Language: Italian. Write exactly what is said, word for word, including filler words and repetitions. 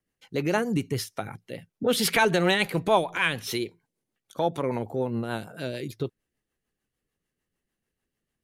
le grandi testate non si scaldano neanche un po', anzi coprono con eh, il totale